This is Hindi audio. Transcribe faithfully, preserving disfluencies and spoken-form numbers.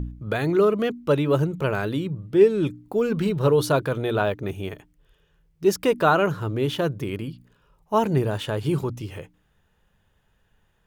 बैंगलोर में परिवहन प्रणाली बिलकुल भी भरोसा करने लायक नहीं है, जिसके कारण हमेशा देरी और निराशा ही होती है।